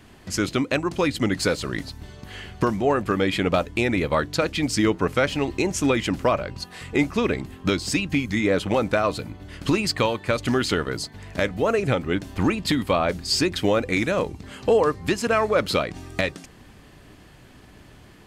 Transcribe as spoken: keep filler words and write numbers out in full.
system and replacement accessories. For more information about any of our Touch and Seal professional installation products, including the C P D S one thousand, please call customer service at one eight hundred, three two five, six one eight zero or visit our website at